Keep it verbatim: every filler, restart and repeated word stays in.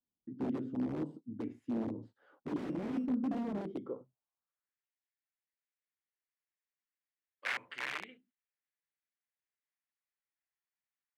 Y tú y yo somos vecinos. Oye, ¿dónde estás viviendo en México? Ok.